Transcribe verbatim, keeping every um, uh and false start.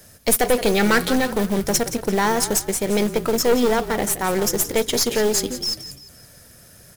Esta pequeña máquina con juntas articuladas fue especialmente concebida para establos estrechos y reducidos.